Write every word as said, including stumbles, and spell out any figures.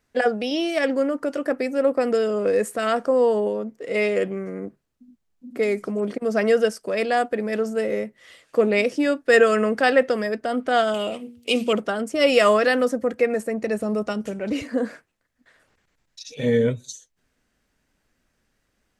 Las vi alguno que otro capítulo cuando estaba como en que como últimos años de escuela, primeros de colegio, pero nunca le tomé tanta importancia y ahora no sé por qué me está interesando tanto en realidad. Eh,